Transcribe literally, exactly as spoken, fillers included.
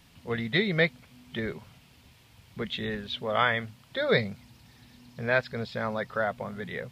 what do you do? You make do, which is what I'm doing. And that's going to sound like crap on video.